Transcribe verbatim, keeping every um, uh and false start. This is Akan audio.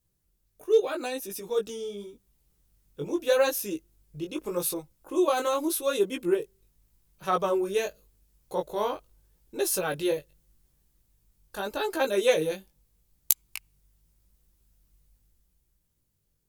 Kuruwa nan sisi hɔ dinn. Emu biara si didipono so. Kuruwa no ahosuo yɛ bibire, ahabanmono, kɔkɔɔ ne sradeɛ. Kantanka na ɛyɛeɛ.